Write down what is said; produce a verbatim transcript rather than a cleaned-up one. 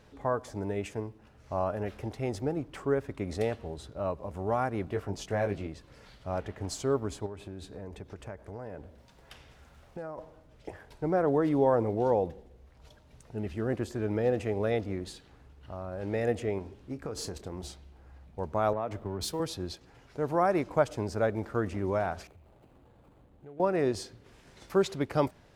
parks in the nation, uh, and it contains many terrific examples of a variety of different strategies uh, to conserve resources and to protect the land. Now, no matter where you are in the world, and if you're interested in managing land use uh, and managing ecosystems or biological resources, there are a variety of questions that I'd encourage you to ask. You know, one is, first, to become